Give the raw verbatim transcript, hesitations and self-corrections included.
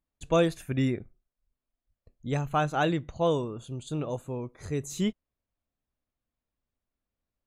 spøjst, fordi jeg har faktisk aldrig prøvet som sådan at få kritik